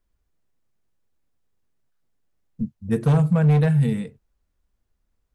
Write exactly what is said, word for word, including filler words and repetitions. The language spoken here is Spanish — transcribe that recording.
De todas maneras, eh,